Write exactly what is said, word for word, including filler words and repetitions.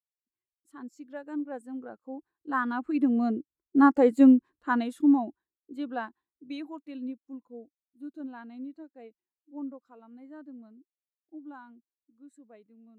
सानस्रिग्रा गानग्रा जोमग्राखौ लाना फैदोंमोन। नाथाय जों थानाय समाव जेब्ला बे हटेलनि पुलखौ जोथोन लानायनि थाखाय बन्द खालामनाय जादोंमोन, अब्ला आं गोसो बायदोंमोन।